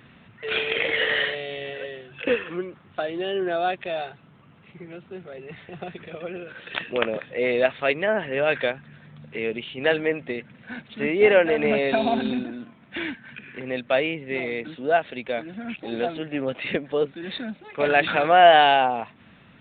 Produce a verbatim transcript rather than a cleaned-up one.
Eh, un, fainar una vaca. No sé fainar una vaca, boludo. Bueno, eh, las fainadas de vaca eh, originalmente se dieron en el en el país de Sudáfrica en los últimos tiempos con la llamada